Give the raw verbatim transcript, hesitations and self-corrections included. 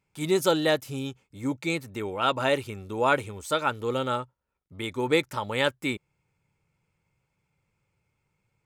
कितें चल्ल्यांत हीं यू.कें.त देवळां भायर हिंदूंआड हिंसक आंदोलनां? बेगोबेग थांबयात तीं.